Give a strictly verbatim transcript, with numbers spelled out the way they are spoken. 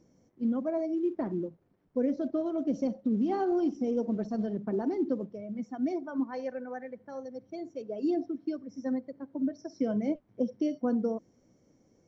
y no para debilitarlo. Por eso todo lo que se ha estudiado y se ha ido conversando en el Parlamento, porque mes a mes vamos a ir a renovar el estado de emergencia y ahí han surgido precisamente estas conversaciones, es que cuando